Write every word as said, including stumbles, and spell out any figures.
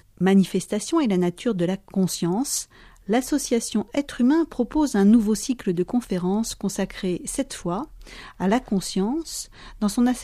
Manifestation et la nature de la conscience, l'association Être humain propose un nouveau cycle de conférences consacré cette fois à la conscience dans son